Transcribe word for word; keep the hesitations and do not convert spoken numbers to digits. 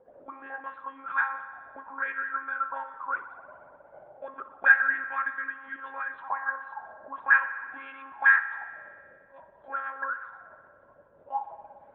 When the muscle you have will greater your metabolic rate. When the better your body's going to utilize carbs without gaining fat. That's how it works.